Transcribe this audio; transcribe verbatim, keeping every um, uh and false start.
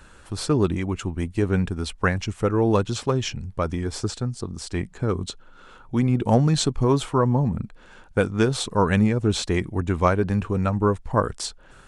facility which will be given to this branch of federal legislation by the assistance of the state codes, we need only suppose for a moment that this or any other state were divided into a number of parts,